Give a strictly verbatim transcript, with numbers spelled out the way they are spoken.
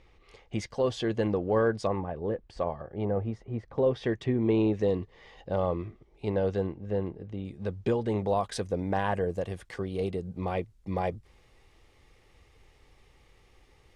He's closer than the words on my lips are. You know, he's he's closer to me than um, you know than than the the building blocks of the matter that have created my my